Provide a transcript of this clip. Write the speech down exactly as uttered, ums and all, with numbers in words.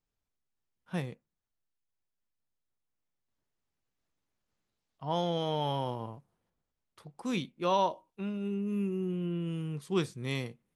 はい。ああ、得意。いや、うーん、そうですね。